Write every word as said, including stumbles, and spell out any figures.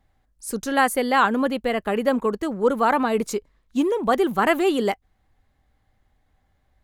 சுற்றுலா செல்ல அனுமதி பெற கடிதம் கொடுத்து ஒரு வாரம் ஆயிடுச்சு, இன்னும் பதில் வரவே இல்ல.